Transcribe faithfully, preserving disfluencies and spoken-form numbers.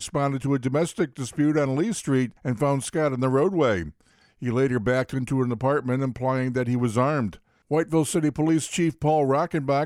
responded to a domestic dispute on Lee Street and found Scott in the roadway. He later backed into an apartment, implying that he was armed. Whiteville City Police Chief Paul Rockenbach